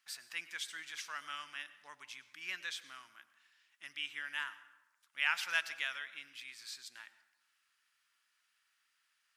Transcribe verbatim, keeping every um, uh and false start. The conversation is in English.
Listen, think this through just for a moment. Lord, would you be in this moment and be here now? We ask for that together in Jesus' name.